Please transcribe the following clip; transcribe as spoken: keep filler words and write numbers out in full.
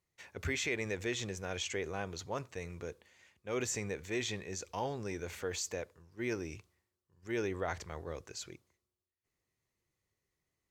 Appreciating that vision is not a straight line was one thing, but noticing that vision is only the first step really, really rocked my world this week.